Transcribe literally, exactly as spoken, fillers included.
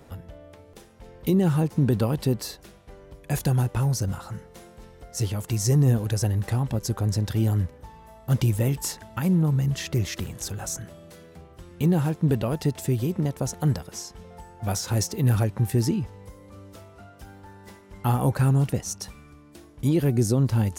Innehalten bedeutet, öfter mal Pause machen, sich auf die Sinne oder seinen Körper zu konzentrieren und die Welt einen Moment stillstehen zu lassen. Innehalten bedeutet für jeden etwas anderes. Was heißt Innehalten für Sie? A O K Nordwest. Ihre Gesundheit